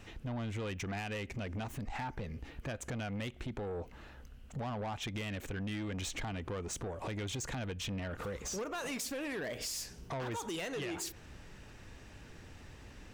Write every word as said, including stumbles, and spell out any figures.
no one's really dramatic, like nothing happened that's going to make people want to watch again if they're new and just trying to grow the sport. Like, it was just kind of a generic race. What about the Xfinity race? Always, How about the end of yeah. the Xfinity?